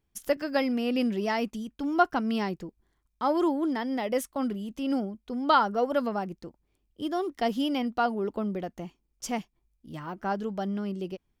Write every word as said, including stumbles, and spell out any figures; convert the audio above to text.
ಪುಸ್ತಕಗಳ್ ಮೇಲಿನ್ ರಿಯಾಯ್ತಿ ತುಂಬಾ ಕಮ್ಮಿ ಆಯ್ತು, ಅವ್ರು ನನ್ ನಡೆಸ್ಕೊಂಡ್ ರೀತಿನೂ ತುಂಬಾ ಅಗೌರವವಾಗಿತ್ತು. ಇದೊಂದ್ ಕಹಿ ನೆನ್ಪಾಗ್ ಉಳ್ಕೊಂಡ್ಬಿಡತ್ತೆ, ಛೇ! ಯಾಕಾದ್ರೂ ಬಂದ್ನೋ ಇಲ್ಲಿಗೆ.